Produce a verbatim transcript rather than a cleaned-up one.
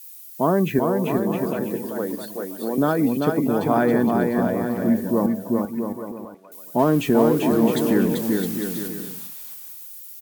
Orange Hill, Orange Hill, Orange Hill, well, now you typical high-end, high-end, we've grown. Orange Hill, Orange Hill, experience.